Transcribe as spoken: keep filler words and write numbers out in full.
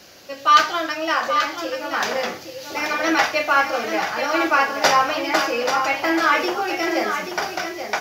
പാത്രം ഉണ്ടെങ്കിൽ അതിലാണ് ചെയ്യുന്നത് നല്ലത്. അല്ലെങ്കിൽ നമ്മുടെ മറ്റേ പാത്രം ഇല്ല, അലോമിനിയം പാത്രത്തിലാകുമ്പോൾ ഇങ്ങനെ ചെയ്യുമ്പോൾ പെട്ടെന്ന് അടിക്കൊഴിക്കാൻ ചാൻസ്.